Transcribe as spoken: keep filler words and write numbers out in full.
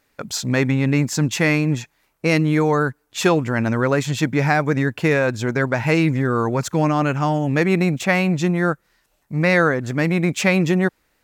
Maybe you need some change in your children and the relationship you have with your kids or their behavior or what's going on at home. Maybe you need change in your marriage. Maybe you need change in your